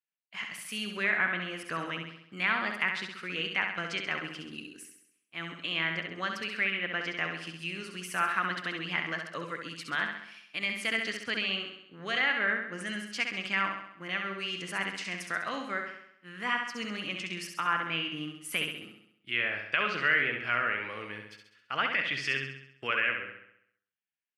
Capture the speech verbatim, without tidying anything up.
see where our money is going. Now let's actually create that budget that we can use. And, and once we created a budget that we could use, we saw how much money we had left over each month. And instead of just putting whatever was in this checking account whenever we decided to transfer over, that's when we introduced automating saving. Yeah, that was a very empowering moment. I like that you said whatever.